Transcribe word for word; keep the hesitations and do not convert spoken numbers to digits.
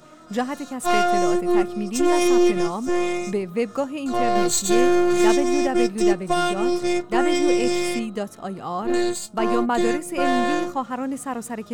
جهت کسب اطلاعات تکمیلی و ثبت نام به وبگاه اینترنتی دبلیو دبلیو دبلیو دات دبلیو اچ سی دات آی آر و یا مدارس علمی خواهران سراسر